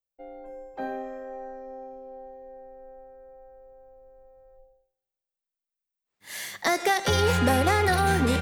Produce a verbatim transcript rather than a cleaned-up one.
赤いバラの